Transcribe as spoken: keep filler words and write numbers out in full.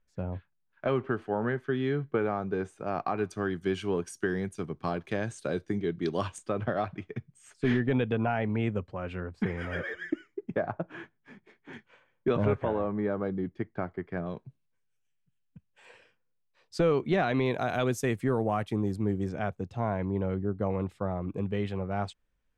So I would perform it for you, but on this uh, auditory visual experience of a podcast, I think it would be lost on our audience. So you're going to deny me the pleasure of seeing it. Yeah. You'll have okay. to follow me on my new TikTok account. So, yeah, I mean, I, I would say if you were watching these movies at the time, you know, you're going from Invasion of Astro